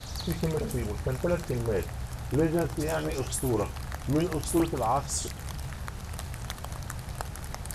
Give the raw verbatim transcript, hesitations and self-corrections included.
في كلمة تريبل، كان ثلاث كلمات، ليجند يعني أسطورة، من أسطورة العصر